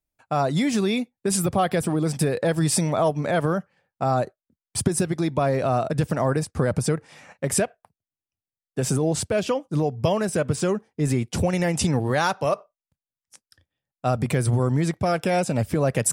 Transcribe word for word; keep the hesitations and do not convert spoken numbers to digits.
Uh, usually, this is the podcast where we listen to every single album ever, uh, specifically by uh, a different artist per episode, except this is a little special. The little bonus episode is a twenty nineteen wrap-up uh, because we're a music podcast, and I feel like it's